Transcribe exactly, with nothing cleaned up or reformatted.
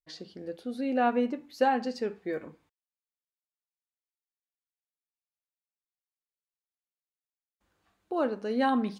şekilde tuzu ilave edip güzelce çırpıyorum. Bu arada yağ miktarı